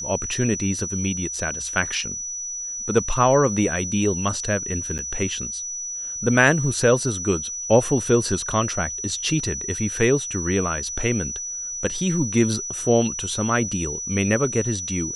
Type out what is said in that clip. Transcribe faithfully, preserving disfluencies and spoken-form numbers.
opportunities of immediate satisfaction. But the power of the ideal must have infinite patience. The man who sells his goods or fulfills his contract is cheated if he fails to realize payment, but he who gives form to some ideal may never get his due